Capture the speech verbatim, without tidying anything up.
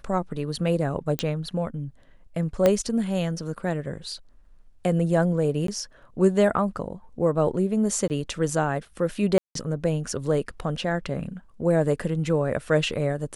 property was made out by James Morton and placed in the hands of the creditors, and the young ladies, with their uncle, were about leaving the city to reside for a few days on the banks of Lake Pontchartrain, where they could enjoy a fresh air that